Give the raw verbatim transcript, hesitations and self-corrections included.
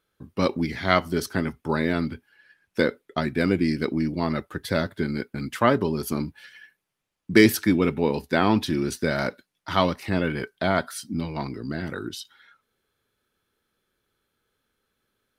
but we have this kind of brand, that identity that we want to protect, and, and tribalism. Basically what it boils down to is that how a candidate acts no longer matters.